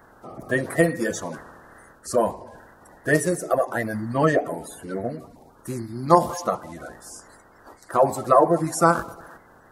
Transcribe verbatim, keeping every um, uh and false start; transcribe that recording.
Den kennt ihr schon. So, das ist aber eine neue Ausführung, die noch stabiler ist. Kaum zu glauben, wie gesagt,